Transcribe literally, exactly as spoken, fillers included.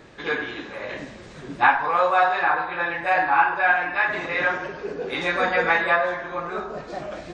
சொல்லி இருக்கிறேன். நான் குறவு பார்த்தேன், அதுக்கிட நான்கான நேரம் என்னை கொஞ்சம் மரியாதை விட்டு கொண்டு